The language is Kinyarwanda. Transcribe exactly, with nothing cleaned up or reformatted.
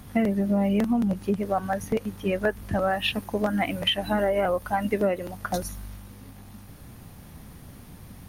Kale bibayeho mu gihe bamaze igihe batabasha kubona imishahara yabo kandi bari mu kazi